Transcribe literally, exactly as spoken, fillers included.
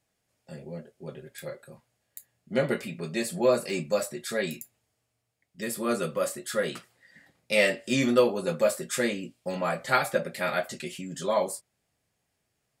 Hey, where, where did the chart go? Remember, people, this was a busted trade. This was a busted trade. And even though it was a busted trade, on my Top Step account, I took a huge loss.